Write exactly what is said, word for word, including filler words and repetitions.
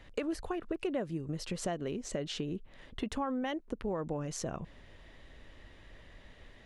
"It was quite wicked of you, Mister Sedley," said she, "to torment the poor boy so."